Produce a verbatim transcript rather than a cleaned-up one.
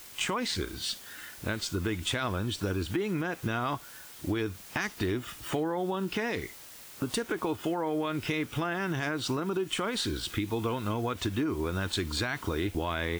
choices. That's the big challenge that is being met now with active four oh one K. The typical four oh one K plan has limited choices. People don't know what to do, and that's exactly why